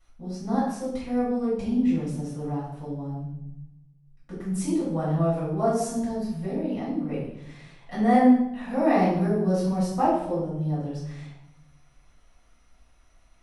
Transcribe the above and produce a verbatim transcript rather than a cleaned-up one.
was not so terrible or dangerous as the wrathful one. The conceited one, however, was sometimes very angry, and then her anger was more spiteful than the others,